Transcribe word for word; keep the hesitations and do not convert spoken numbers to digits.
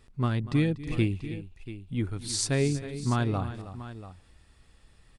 My dear P, you have saved my life.